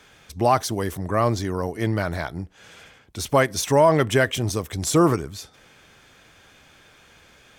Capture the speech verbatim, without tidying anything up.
blocks away from Ground Zero in Manhattan, despite the strong objections of conservatives.